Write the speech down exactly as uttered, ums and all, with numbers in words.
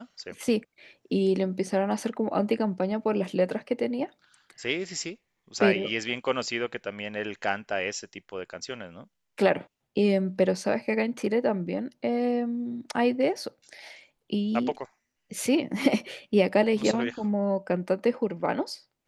Sí. Sí, y le empezaron a hacer como anticampaña por las letras que tenía, Sí, sí, sí. O sea, pero y es bien conocido que también él canta ese tipo de canciones, ¿no? claro, em, pero sabes que acá en Chile también em, hay de eso. ¿A Y poco? sí, y acá les No llaman sabía. como cantantes urbanos.